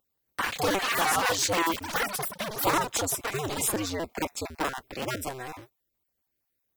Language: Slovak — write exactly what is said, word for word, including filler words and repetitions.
to je že ja, čo si myslíš, že je pre teba prirodzené,